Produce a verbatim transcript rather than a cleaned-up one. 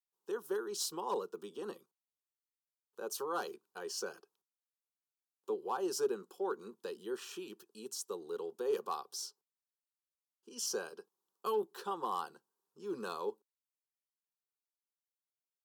They're very small at the beginning." "That's right," I said. "But why is it important that your sheep eats the little baobabs?" He said, "Oh, come on. You know."